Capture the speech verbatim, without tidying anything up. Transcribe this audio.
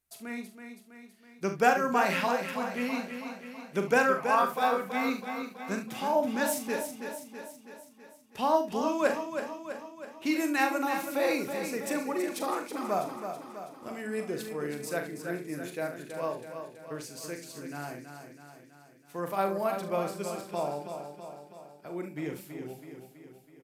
me, the better my health would be, the better off I would be, then Paul missed it. Paul blew it. He didn't have enough faith. I say, Tim, what are you talking about? Let me read this for you in Second Corinthians chapter twelve, verses six through nine. For if I want to boast, this is Paul, I wouldn't be a fool.